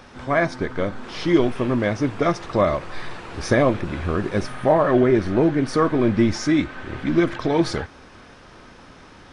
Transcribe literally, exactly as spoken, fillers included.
plastic, a shield from the massive dust cloud. The sound could be heard as far away as Logan Circle in D C if you lived closer.